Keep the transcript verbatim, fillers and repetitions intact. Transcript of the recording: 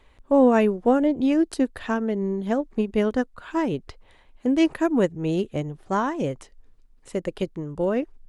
Oh, I wanted you to come and help me build a kite, and then come with me and fly it," said the kitten boy.